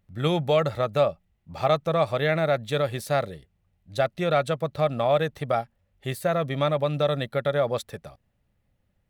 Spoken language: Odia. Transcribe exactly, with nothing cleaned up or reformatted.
ବ୍ଲୁ ବର୍ଡ ହ୍ରଦ ଭାରତର ହରିୟାଣା ରାଜ୍ୟର ହିସାରରେ, ଜାତୀୟ ରାଜପଥ ନଅ ରେ ଥିବା ହିସାର ବିମାନବନ୍ଦର ନିକଟରେ ଅବସ୍ଥିତ ।